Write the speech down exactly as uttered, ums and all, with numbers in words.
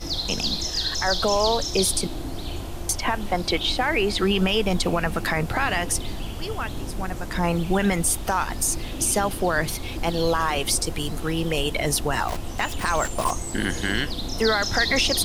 Our goal is to have vintage saris remade into one-of-a-kind products. We want these one-of-a-kind women's thoughts, self-worth, and lives to be remade as well. That's powerful. Mm-hmm. Through our partnerships